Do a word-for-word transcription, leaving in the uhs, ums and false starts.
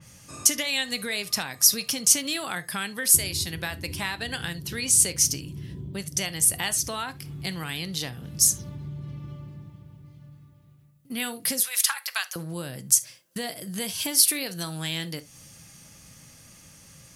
Today on the Grave Talks, we continue our conversation about the cabin on three sixty with Dennis Estlock and Ryan Jones. Now, because we've talked about the woods, the, the history of the land